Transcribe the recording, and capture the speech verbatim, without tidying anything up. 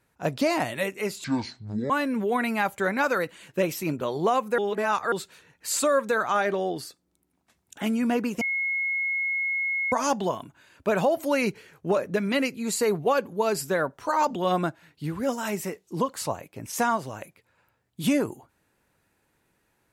Again, it, it's just one warning after another. They seem to love their idols, serve their idols, and you may be thinking, problem. But hopefully, what the minute you say, what was their problem, you realize it looks like and sounds like you.